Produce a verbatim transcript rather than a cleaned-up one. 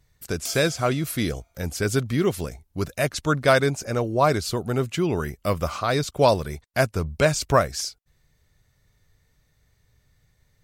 that says how you feel and says it beautifully, with expert guidance and a wide assortment of jewelry of the highest quality at the best price.